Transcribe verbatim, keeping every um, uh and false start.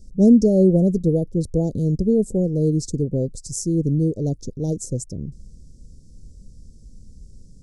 One day, one of the directors brought in three or four ladies to the works to see the new electric light system.